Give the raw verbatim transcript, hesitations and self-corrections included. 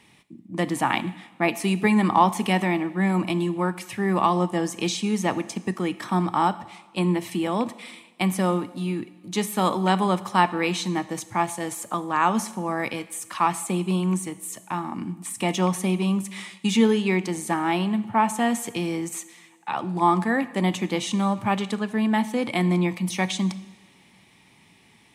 the design, right? So you bring them all together in a room and you work through all of those issues that would typically come up in the field. And so you just the level of collaboration that this process allows for, it's cost savings, it's um, schedule savings. Usually your design process is uh, longer than a traditional project delivery method, and then your construction